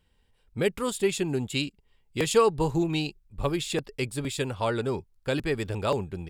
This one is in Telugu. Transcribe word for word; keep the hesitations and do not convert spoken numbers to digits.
మెట్రో స్టేషన్ నుంచి యశోభహూమి భవిష్యత్ ఎగ్జిబిషన్ హాళ్లను కలిపే విధంగా ఉంటుంది.